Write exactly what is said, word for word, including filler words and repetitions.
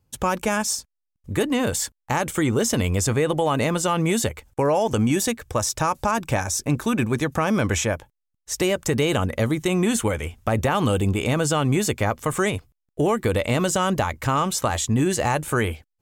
podcasts? Good news. Ad-free listening is available on Amazon Music for all the music plus top podcasts included with your Prime membership. Stay up to date on everything newsworthy by downloading the Amazon Music app for free or go to amazon.com slash news ad free.